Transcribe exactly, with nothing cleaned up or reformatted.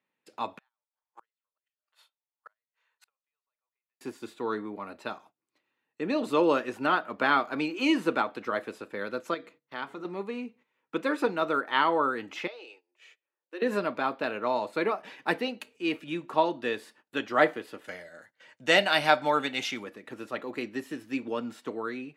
about race relations, right? So it feels like, okay, this is the story we want to tell. Emile Zola is not about, I mean, is about the Dreyfus affair. That's like half of the movie. But there's another hour and change that isn't about that at all. So I don't, I think if you called this the Dreyfus affair, then I have more of an issue with it. Because it's like, okay, this is the one story